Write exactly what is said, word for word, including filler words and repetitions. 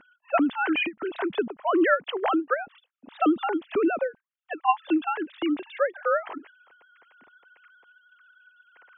Sometimes she presented the poignard to one breast, sometimes to another, and oftentimes seemed to strike her own.